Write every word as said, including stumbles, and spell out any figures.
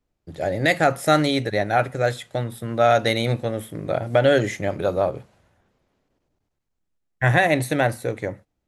Yani ne katsan iyidir yani arkadaşlık konusunda, deneyim konusunda. Ben öyle düşünüyorum biraz abi. Aha, endüstri mühendisliği okuyorum.